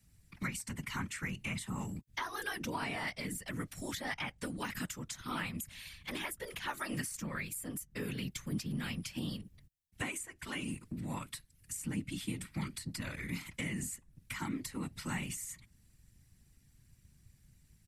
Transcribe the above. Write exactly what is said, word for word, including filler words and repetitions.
rest of the country at all. Alan O'Dwyer is a reporter at the Waikato Times and has been covering the story since early twenty nineteen. Basically, what Sleepyhead want to do is come to a place